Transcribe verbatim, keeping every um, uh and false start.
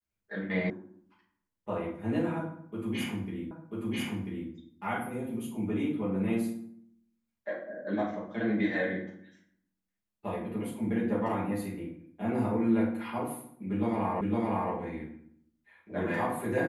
تمام. طيب هنلعب اتوبيس كومبليت. اتوبيس كومبليت، عارف ايه اتوبيس كومبليت ولا ناسي؟ لا، فكرني بيها يا ريت. طيب اتوبيس كومبليت ده عباره عن ايه يا سيدي؟ انا هقول لك حرف باللغه العربيه باللغه العربيه، تمام. والحرف ده